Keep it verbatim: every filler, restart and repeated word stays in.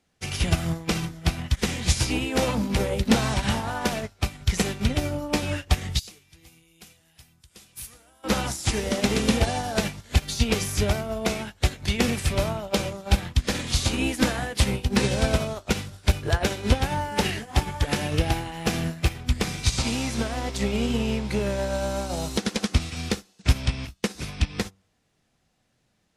She won't break my heart, cause I knew she'd be from Australia. She is so beautiful. She's my dream girl. La la la la la. She's my dream girl.